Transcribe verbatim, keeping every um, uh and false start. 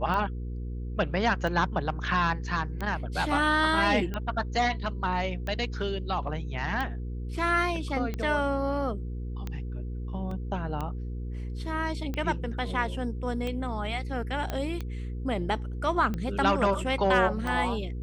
ว่าเหมือนไม่อยากจะรับเหมือนรำคาญฉันน่ะเหมือนแบบ ใช ว่าทำไม่ แล้วจะมาแจ้งทำไมไม่ได้คืนหรอกอะไรอย่างเงี้ย ใช่ ฉันฉันเคยเจโดน อ Oh my god โอ้ตายแล้วใช่ ฉันก็แบบเป็นเธประชาชอนตัวน้อยๆอะเธอก็ เอ๊ย เหมือนแบบก็หวังให้ตเราำรโดนวจช่วยโกตามงเหรให้อ? อะ